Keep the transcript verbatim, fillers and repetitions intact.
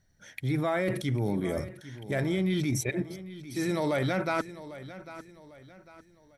Rivayet gibi oluyor. Yani yenildiysen sizin olaylar daha